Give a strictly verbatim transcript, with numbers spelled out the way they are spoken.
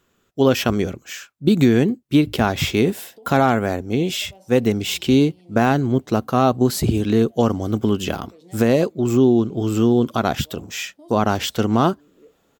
ulaşamıyormuş. Bir gün bir kâşif karar vermiş ve demiş ki ben mutlaka bu sihirli ormanı bulacağım. Ve uzun uzun araştırmış. Bu araştırma